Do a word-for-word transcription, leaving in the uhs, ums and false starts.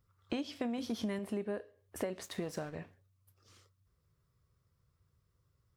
Ich für mich, ich nenne es lieber Selbstfürsorge.